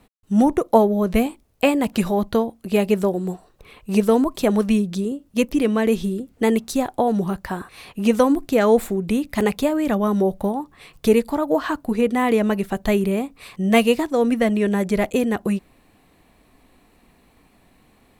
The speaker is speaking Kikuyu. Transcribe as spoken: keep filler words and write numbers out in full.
Mũndũ o wothe ena kĩhoto gĩa gĩthomo. Gĩthomo kĩa mũthingi gĩtirĩ marĩhi na nĩ kĩa o mũhaka. Gĩthomo kĩa ũbundi kana kĩa wĩra wa moko kĩrĩkoragwo hakuhĩ na arĩa magĩbataire na gĩgathomithanio na njĩra ĩna ũigũ.